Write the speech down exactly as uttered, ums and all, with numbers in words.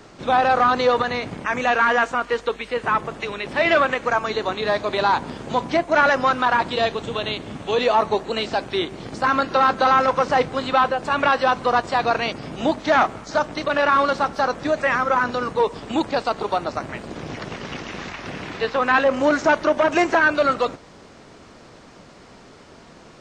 भएर रहने हो भने हामीलाई राजासँग त्यस्तो विशेष आपत्ति हुने छैन भन्ने कुरा मैले भनिरहेको बेला म के कुरालाई मनमा राखिरहेको छु भने भोलि अर्को कुनै शक्ति सामन्तवाद दलालोकशाही पुँजीवाद र साम्राज्यवादको रक्षा गर्ने मुख्य शक्ति बनेर आउन सक्छ र त्यो चाहिँ हाम्रो आन्दोलनको मुख्य शत्रु बन्न सक्ने। त्यसो हुनाले मूल शत्रु बदलिन्छ आन्दोलनको।